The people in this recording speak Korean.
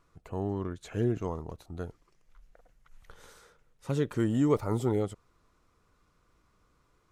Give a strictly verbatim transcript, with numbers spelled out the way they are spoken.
겨울을 제일 좋아하는 것 같은데, 사실 그 이유가 단순해요.